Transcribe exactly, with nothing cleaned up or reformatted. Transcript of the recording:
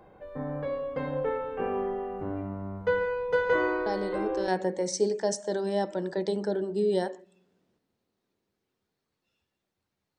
आलेलं होतं. आता त्या सिल्क अस्तर वह्या आपण कटिंग करून घेऊयात.